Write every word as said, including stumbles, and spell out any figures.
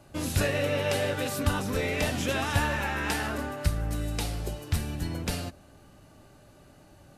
Sevis mazliet žēl.